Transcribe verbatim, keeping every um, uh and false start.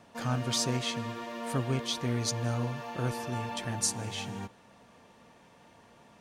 conversation for which there is no earthly translation.